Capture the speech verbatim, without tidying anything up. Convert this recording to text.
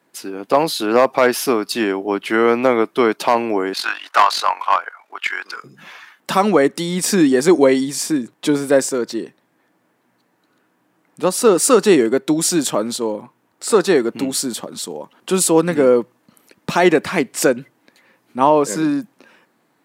当时他拍色戒，我觉得那个对汤唯是一大伤害。我觉得汤唯第一次也是唯一一次，就是在色戒。你知道色色戒有一个都市传说，色戒有一个都市传说，嗯、就是说那个拍的太真，然后是